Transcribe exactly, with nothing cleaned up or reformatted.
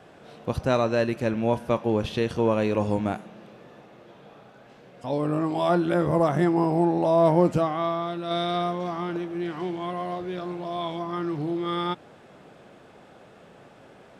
واختار ذلك الموفق والشيخ وغيرهما. قول المؤلف رحمه الله تعالى: وعن ابن عمر رضي الله عنهما